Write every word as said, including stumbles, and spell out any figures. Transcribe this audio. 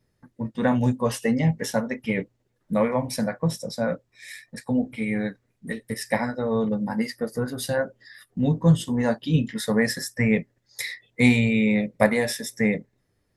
cultura muy costeña, a pesar de que no vivamos en la costa. O sea, es como que el pescado, los mariscos, todo eso, o sea, muy consumido aquí. Incluso ves este, eh, varias, este,